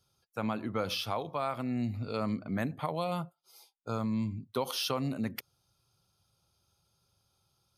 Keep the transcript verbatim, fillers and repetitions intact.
sag mal, überschaubaren ähm, Manpower ähm, doch schon eine